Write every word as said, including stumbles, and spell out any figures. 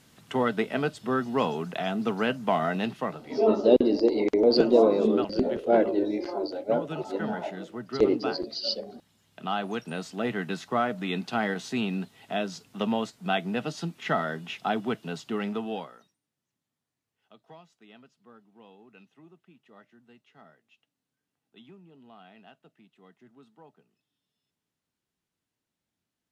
toward the Emmetsburg Road and the Red Barn in front of you. Northern skirmishers were driven back. An eyewitness later described the entire scene as the most magnificent charge I witnessed during the war. Across the Emmetsburg Road and through the peach orchard they charged. The Union line at the peach orchard was broken.